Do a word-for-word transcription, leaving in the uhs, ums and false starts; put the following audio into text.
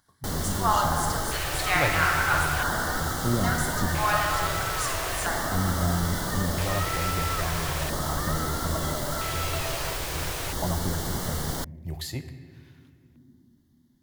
Nyugszik,